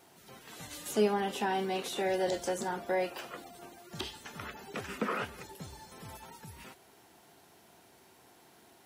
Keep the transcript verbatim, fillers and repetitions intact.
So you want to try and make sure that it does not break.